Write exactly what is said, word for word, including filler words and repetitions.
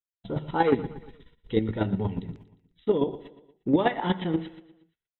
a high chemical bonding. So why atoms